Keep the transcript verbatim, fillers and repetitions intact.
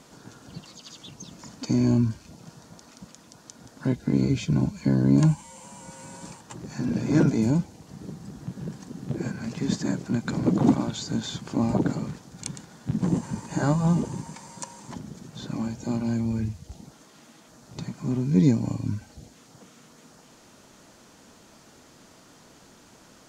Dam recreational area in India, and I just happened to come across this flock of Hala, so I thought I would take a little video of them.